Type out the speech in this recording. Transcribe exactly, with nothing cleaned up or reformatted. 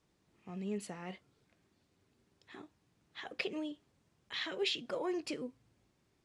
on the inside. How, how can we, how is she going to?